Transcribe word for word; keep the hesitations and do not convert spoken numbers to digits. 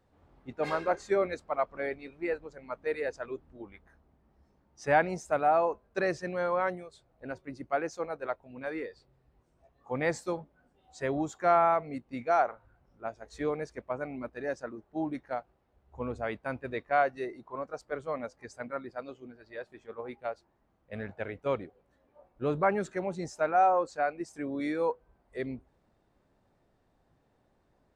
y tomando acciones para prevenir riesgos en materia de salud pública. Se han instalado trece nuevos baños en las principales zonas de la Comuna diez. Con esto se busca mitigar las acciones que pasan en materia de salud pública con los habitantes de calle y con otras personas que están realizando sus necesidades fisiológicas en el territorio. Los baños que hemos instalado se han distribuido en